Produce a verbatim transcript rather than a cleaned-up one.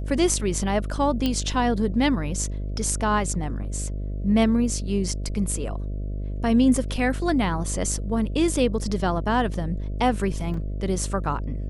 For this reason, I have called these childhood memories disguise memories, memories used to conceal. By means of careful analysis, one is able to develop out of them everything that is forgotten.